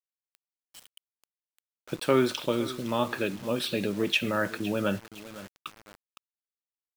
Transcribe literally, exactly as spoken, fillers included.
Coteau's clothes were marketed mostly to rich American women.